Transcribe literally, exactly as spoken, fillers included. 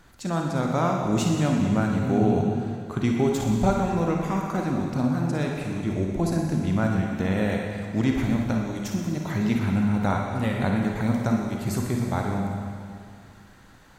확진 환자가 오십 명 미만이고 그리고 전파 경로를 파악하지 못한 환자의 비율이 오 퍼센트 미만일 때 우리 방역당국이 충분히 관리 가능하다라는 네. 게 방역당국이 계속해서 말해온